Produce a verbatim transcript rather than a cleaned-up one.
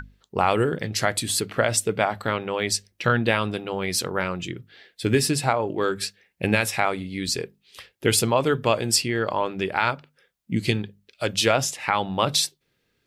louder and try to suppress the background noise, turn down the noise around you. So this is how it works, and that's how you use it. There's some other buttons here on the app. You can adjust how much